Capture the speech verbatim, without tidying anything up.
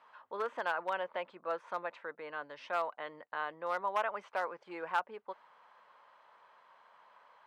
Well, listen, I want to thank you both so much for being on the show. And uh, Norma, why don't we start with you? How people